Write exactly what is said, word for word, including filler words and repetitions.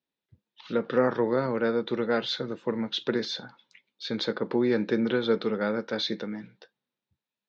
La pròrroga haurà d'atorgar-se de forma expressa, sense que pugui entendre's atorgada tàcitament.